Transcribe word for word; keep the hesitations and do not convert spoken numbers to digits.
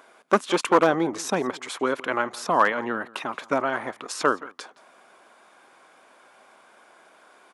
That's just what I mean to say, Mister Swift, and I'm sorry on your account that I have to serve it.